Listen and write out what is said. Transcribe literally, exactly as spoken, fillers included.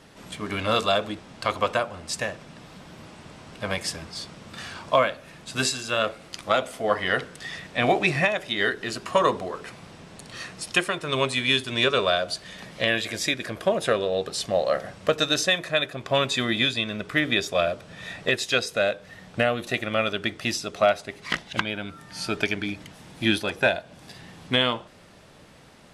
So we're doing another lab, we talk about that one instead. That makes sense. Alright, so this is uh, lab four here, and what we have here is a proto board. It's different than the ones you've used in the other labs, and as you can see the components are a little bit smaller, but they're the same kind of components you were using in the previous lab. It's just that now we've taken them out of their big pieces of plastic and made them so that they can be used like that. Now,